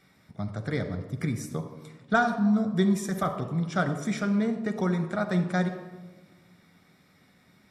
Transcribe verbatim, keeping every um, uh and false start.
cinquantatré avanti Cristo, l'anno venisse fatto cominciare ufficialmente con l'entrata in carica